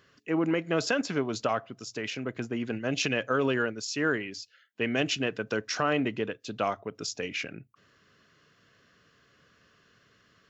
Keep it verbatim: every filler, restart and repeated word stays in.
It would make no sense if it was docked with the station, because they even mention it earlier in the series. They mention it that they're trying to get it to dock with the station.